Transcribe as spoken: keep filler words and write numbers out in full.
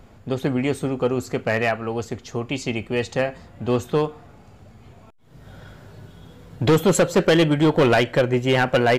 दोस्तों वीडियो शुरू करूँ उसके पहले आप लोगों से एक छोटी सी रिक्वेस्ट है दोस्तों दोस्तों सबसे पहले वीडियो को लाइक कर दीजिए। यहाँ पर लाइक